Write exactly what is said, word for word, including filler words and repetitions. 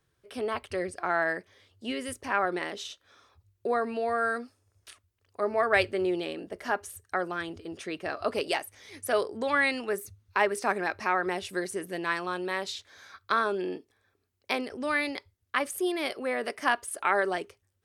connectors are use as power mesh, or more, or more right, the new name. The cups are lined in Tricot. Okay, yes. So Lauren was, I was talking about power mesh versus the nylon mesh. Um, and Lauren, I've seen it where the cups are like